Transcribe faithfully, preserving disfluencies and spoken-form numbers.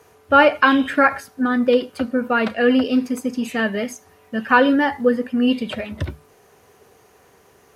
By Amtrak's mandate to provide only intercity service, the Calumet was a commuter train.